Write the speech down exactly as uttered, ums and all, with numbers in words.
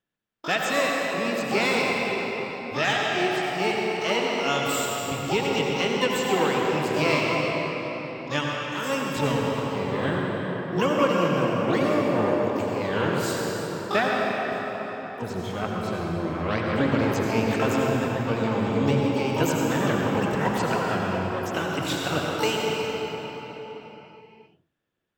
That's it. He's gay. That is it. End of beginning and end of story. He's gay. Now, I don't care. Nobody in the real world cares. That doesn't travel anymore, right? Everybody has a gay cousin, and everybody, you know, you may be gay. It doesn't matter. Nobody talks about that anymore. It's not, it's just not a thing.